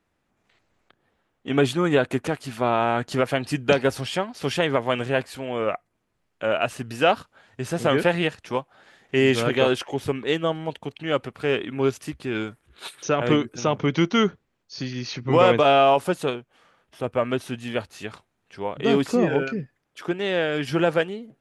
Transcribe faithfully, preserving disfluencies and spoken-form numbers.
Imaginons, il y a quelqu'un qui va, qui va faire une petite blague à son chien. Son chien, il va avoir une réaction euh, euh, assez bizarre. Et ça, ça va me Ok. faire rire, tu vois. Et je regarde, D'accord. je consomme énormément de contenu à peu près humoristique euh, C'est un avec peu, des c'est un peu teuteux, si, si je peux me Ouais, permettre. bah en fait, ça, ça permet de se divertir, tu vois. Et aussi, D'accord, euh, ok. tu connais euh, Joe Lavani?